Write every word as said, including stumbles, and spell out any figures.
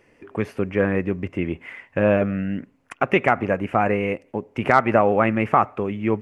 questo genere di obiettivi. Ehm, a te capita di fare, o ti capita o hai mai fatto gli